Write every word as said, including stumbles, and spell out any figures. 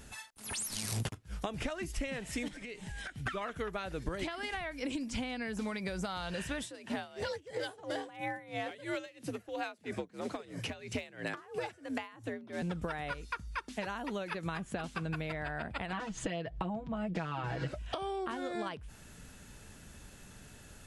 Um, Kelly's tan seems to get darker by the break. Kelly and I are getting tanner as the morning goes on, especially Kelly. That's hilarious. Are you related to the Full House people? Because I'm calling you Kelly Tanner now. I went to the bathroom during the break, and I looked at myself in the mirror, and I said, oh, my God. Oh, I look like